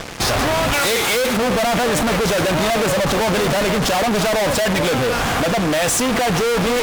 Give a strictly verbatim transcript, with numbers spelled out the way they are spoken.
एक एक ग्रुप बना था जिसमें कुछ अर्जेंटीना के समर्थकों के लिए था, लेकिन चारों के चारों ऑफसाइड निकले थे। मतलब मेसी का जो भी